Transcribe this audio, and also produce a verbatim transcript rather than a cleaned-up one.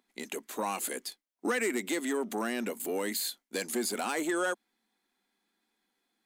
into profit. Ready to give your brand a voice? Then visit I Hear Everything.